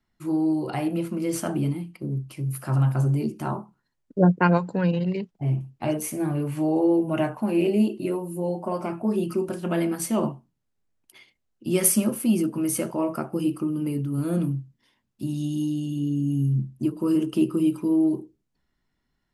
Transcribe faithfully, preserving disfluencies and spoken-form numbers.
vou. Aí minha família sabia, né? Que eu, que eu ficava na casa dele e tal. Já tava com ele. É. Aí eu disse, não, eu vou morar com ele e eu vou colocar currículo para trabalhar em Maceió. E assim eu fiz, eu comecei a colocar currículo no meio do ano e eu coloquei currículo